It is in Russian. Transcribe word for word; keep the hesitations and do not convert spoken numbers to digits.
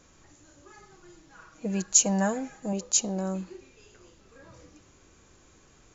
ветчина ветчина